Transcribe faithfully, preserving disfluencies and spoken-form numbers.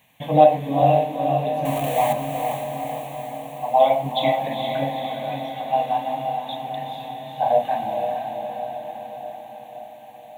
खुदा की दुआ है कि हमारा कुछ चीज़ का दिक्कत है, हॉस्पिटल से सहायता मिले।